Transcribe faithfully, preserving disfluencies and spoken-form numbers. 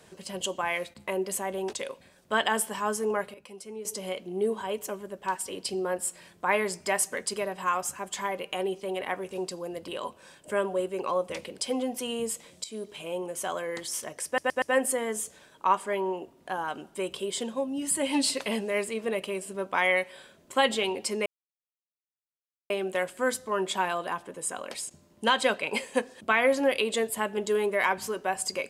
potential buyers and deciding to. But as the housing market continues to hit new heights over the past eighteen months, buyers desperate to get a house have tried anything and everything to win the deal, from waiving all of their contingencies to paying the seller's expenses, offering um, vacation home usage, and there's even a case of a buyer pledging to name their firstborn child after the sellers. Not joking. Buyers and their agents have been doing their absolute best to get